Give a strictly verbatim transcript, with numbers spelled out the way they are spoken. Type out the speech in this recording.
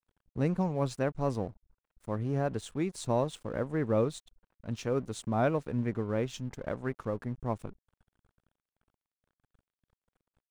Lincoln was their puzzle, for he had a sweet sauce for every roast, and showed the smile of invigoration to every croaking prophet.